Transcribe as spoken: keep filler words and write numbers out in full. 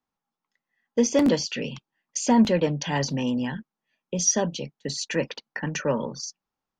This industry, centred in Tasmania, is subject to strict controls.